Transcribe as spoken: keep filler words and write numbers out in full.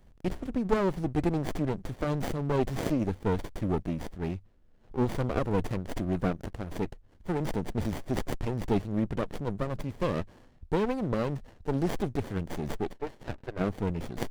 It would be well for the beginning student to find some way to see the first two of these three, or some other attempt to revamp the classic, for instance Missus Fisk's painstaking reproduction of Vanity Fair, bearing in mind the list of differences which this chapter now furnishes.